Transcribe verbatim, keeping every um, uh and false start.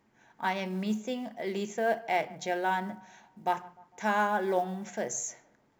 I am meeting Leatha at Jalan Batalong first